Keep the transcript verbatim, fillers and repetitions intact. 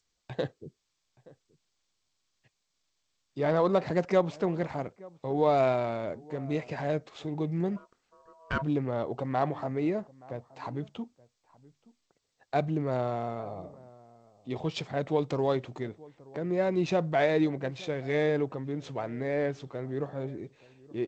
يعني هقول لك حاجات كده بسيطة من غير حرق. هو كان بيحكي حياة سول جودمان قبل ما، وكان معاه محامية كانت حبيبته، قبل ما يخش في حياة والتر وايت وكده. كان يعني شاب عادي وما كانش شغال، وكان بينصب على الناس، وكان بيروح ي-